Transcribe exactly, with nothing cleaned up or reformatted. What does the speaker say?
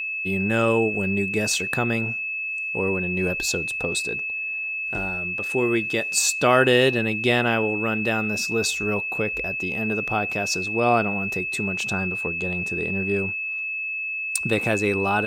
you know when new guests are coming or when a new episode's posted. Um, before we get started, and again, I will run down this list real quick at the end of the podcast as well. I don't want to take too much time before getting to the interview. Vic has a lot